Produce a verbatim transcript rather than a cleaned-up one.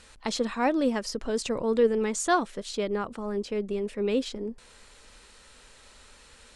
I should hardly have supposed her older than myself if she had not volunteered the information.